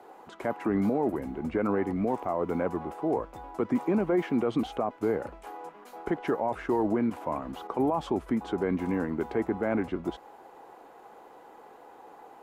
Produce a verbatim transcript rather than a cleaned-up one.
It's capturing more wind and generating more power than ever before. But the innovation doesn't stop there. Picture offshore wind farms, colossal feats of engineering that take advantage of this